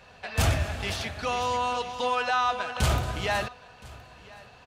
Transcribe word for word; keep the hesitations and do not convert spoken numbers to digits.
تشكو الظلام يا